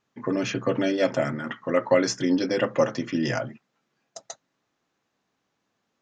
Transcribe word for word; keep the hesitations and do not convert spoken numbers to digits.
Conosce Cornelia Turner, con la quale stringe dei rapporti filiali.